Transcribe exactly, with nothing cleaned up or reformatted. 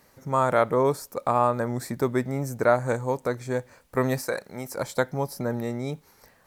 má radost a nemusí to být nic drahého, takže pro mě se nic až tak moc nemění.